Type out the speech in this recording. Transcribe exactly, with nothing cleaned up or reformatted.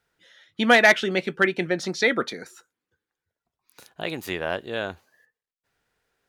he might actually make a pretty convincing Sabretooth. I can see that, yeah.